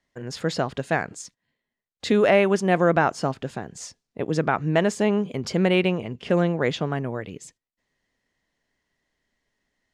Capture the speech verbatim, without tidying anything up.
for self-defense. two A was never about self-defense. It was about menacing, intimidating, and killing racial minorities.